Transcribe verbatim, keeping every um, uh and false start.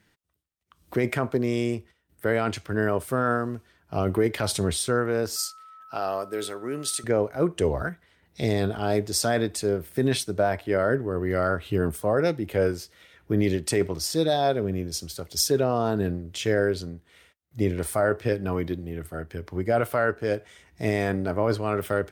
Great company, very entrepreneurial firm, uh, great customer service. Uh, there's a rooms to go outdoor. And I decided to finish the backyard where we are here in Florida because we needed a table to sit at and we needed some stuff to sit on and chairs and needed a fire pit. No, we didn't need a fire pit, but we got a fire pit. And I've always wanted a fire pit.